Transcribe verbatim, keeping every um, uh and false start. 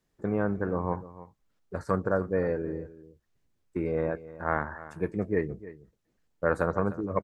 tenía entre los ojos la soundtrack del de, ah, Shingeki no Kyojin. Pero, o sea, no solamente los